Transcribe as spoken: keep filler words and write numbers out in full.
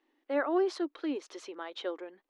They are always so pleased to see my children.